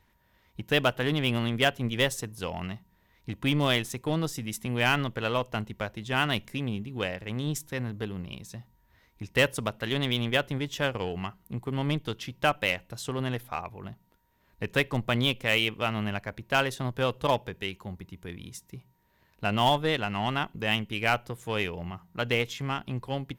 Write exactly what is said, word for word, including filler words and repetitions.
I tre battaglioni vengono inviati in diverse zone. Il primo e il secondo si distingueranno per la lotta antipartigiana e crimini di guerra in Istria e nel Bellunese. Il terzo battaglione viene inviato invece a Roma, in quel momento città aperta solo nelle favole. Le tre compagnie che arrivano nella capitale sono però troppe per i compiti previsti. La nove, la nona, verrà impiegato fuori Roma, la decima in compiti